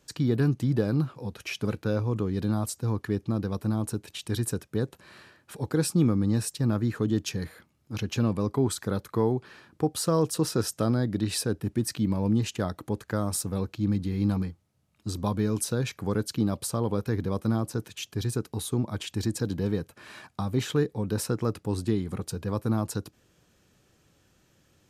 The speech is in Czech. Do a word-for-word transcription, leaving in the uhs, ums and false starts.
Jeden týden od čtvrtého do jedenáctého května devatenáct set čtyřicet pět v okresním městě na východě Čech. Řečeno velkou zkratkou, popsal, co se stane, když se typický maloměšťák potká s velkými dějinami. Zbabělce Škvorecký napsal v letech devatenáct set čtyřicet osm a čtyřicet devět a vyšly o deset let později v roce devatenáct set